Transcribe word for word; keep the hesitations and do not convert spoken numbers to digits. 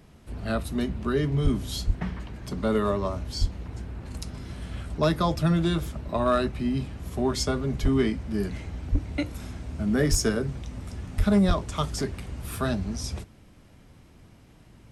have to make brave moves to better our lives. Like Alternative R I P four seven two eight did. And they said, cutting out toxic friends